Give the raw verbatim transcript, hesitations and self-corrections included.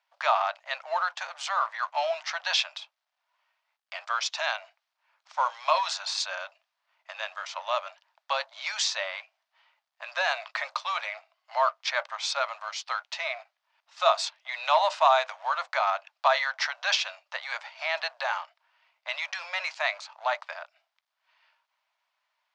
God in order to observe your own traditions. In verse ten, for Moses said, and then verse eleven, but you say, and then concluding, Mark chapter seven, verse thirteen, thus you nullify the word of God by your tradition that you have handed down, and you do many things like that.